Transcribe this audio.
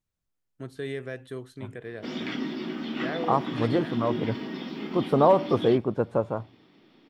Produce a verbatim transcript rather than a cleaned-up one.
मुझसे ये veg jokes नहीं करे जाते हैं। क्या है वो? आप मुझे सुनाओ फिर, कुछ सुनाओ तो सही, कुछ अच्छा सा।